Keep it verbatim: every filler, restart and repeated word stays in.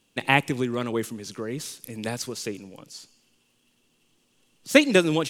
and actively run away from his grace, and that's what Satan wants. Satan doesn't want